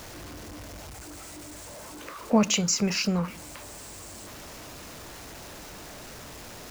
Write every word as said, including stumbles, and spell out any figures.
очень смешно